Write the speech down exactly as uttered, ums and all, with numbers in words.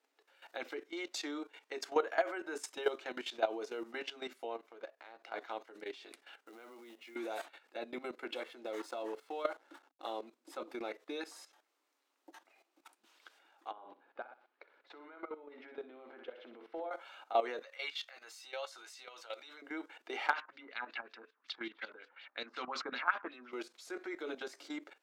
And for E two, it's whatever the stereochemistry that was originally formed for the anti-conformation. Remember we drew that, that Newman projection that we saw before, um, something like this. Um, that, so remember when we drew the Newman projection before, uh, we had the H and the C O, so the C Os are a leaving group. They have to be anti to, to each other. And so what's going to happen is we're simply going to just keep